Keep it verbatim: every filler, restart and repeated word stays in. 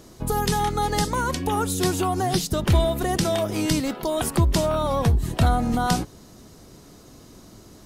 To nama nema počužo nešto povredno ili poskupo. Na, na.